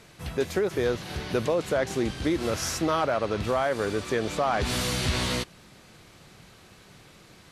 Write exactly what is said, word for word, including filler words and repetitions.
The truth is, the boat's actually beating the snot out of the driver that's inside.